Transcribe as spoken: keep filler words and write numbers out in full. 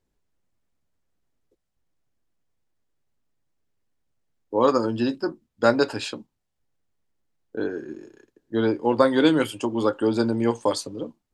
Bu arada öncelikle ben de taşım. Ee, göre, oradan göremiyorsun, çok uzak. Gözlerinde miyop var sanırım.